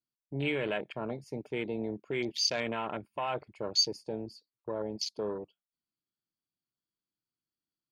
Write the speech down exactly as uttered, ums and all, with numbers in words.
New electronics, including improved sonar and fire control systems, were installed.